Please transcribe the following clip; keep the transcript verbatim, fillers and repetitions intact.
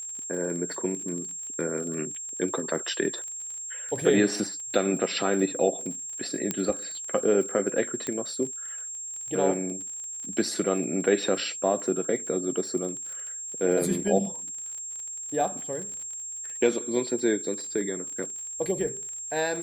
äh, mit Kunden ähm, im Kontakt steht. Okay. Bei dir ist es dann wahrscheinlich auch ein bisschen, du sagst, äh, Private Equity machst du. Genau. Ähm, bist du dann in welcher Sparte direkt? Also, dass du dann ähm, also ich bin, auch... Ja, sorry. Ja, so, sonst erzähl, sonst erzähl gerne, ja. Okay, okay. Ähm,